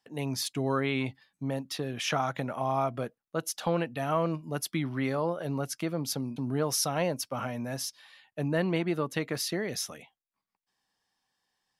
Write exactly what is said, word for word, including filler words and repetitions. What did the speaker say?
story meant to shock and awe, but let's tone it down. Let's be real and let's give them some, some real science behind this. And then maybe they'll take us seriously.